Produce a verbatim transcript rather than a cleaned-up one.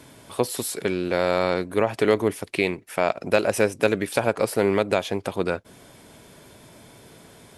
تخصص ال- جراحة الوجه والفكين، فده الأساس، ده اللي بيفتح لك أصلا المادة عشان تاخدها.